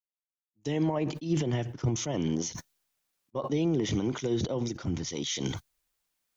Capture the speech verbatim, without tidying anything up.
They might even have become friends, but the Englishman closed off the conversation.